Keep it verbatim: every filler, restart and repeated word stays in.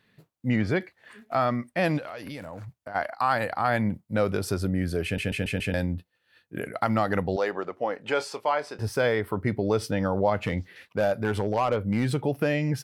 music. Um, and, uh, you know, I, I, I know this as a musician, and I'm not going to belabor the point. Just suffice it to say for people listening or watching that there's a lot of musical things